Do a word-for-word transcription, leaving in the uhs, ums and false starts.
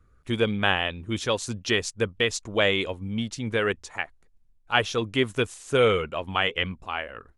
To the man who shall suggest the best way of meeting their attack, I shall give the third of my empire.